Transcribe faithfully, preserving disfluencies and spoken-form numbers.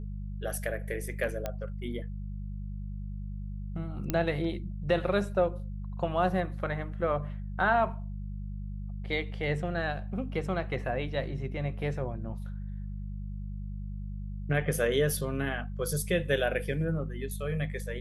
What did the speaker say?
las características de la tortilla. Mm, dale, y del resto, ¿cómo hacen, por ejemplo, ah, que, que es una, que es una quesadilla y si tiene queso o no? Una quesadilla es una, pues es que de la región de donde yo soy, una quesadilla